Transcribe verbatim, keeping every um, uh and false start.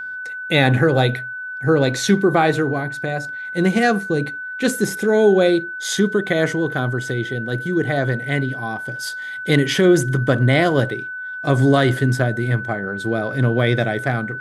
and her like her like supervisor walks past and they have like just this throwaway super casual conversation like you would have in any office, and it shows the banality of life inside the empire as well in a way that I found